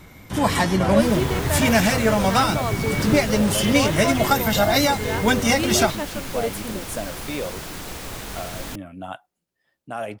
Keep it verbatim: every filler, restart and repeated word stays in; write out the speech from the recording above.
توحد العموم في نهار رمضان تبيع للمسلمين، هذه مخالفة شرعية وانتهاك لشهر.